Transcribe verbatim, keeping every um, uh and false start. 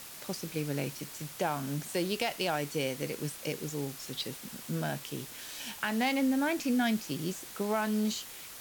possibly related to dung. So you get the idea that it was it was all sort of murky. And then in the nineteen nineties, grunge